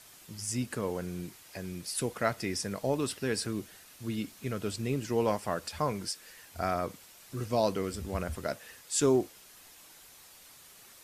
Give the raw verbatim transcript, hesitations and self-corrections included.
Zico and and Socrates and all those players who we, you know, those names roll off our tongues. Uh, Rivaldo is one I forgot. So